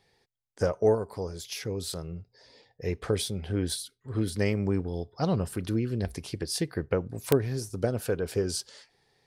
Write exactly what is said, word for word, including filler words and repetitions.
the oracle has chosen a person whose whose name we will I don't know if we do even have to keep it secret, but for his the benefit of his